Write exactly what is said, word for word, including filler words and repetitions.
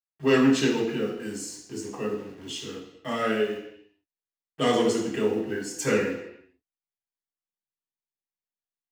where Richie Opia is is incredible in this show. I that was obviously the girl who plays Terry.